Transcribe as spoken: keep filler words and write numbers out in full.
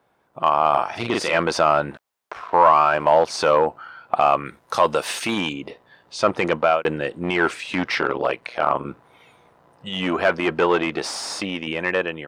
uh, I think it's Amazon Prime also, um, called The Feed. Something about in the near future, like um, you have the ability to see the internet in your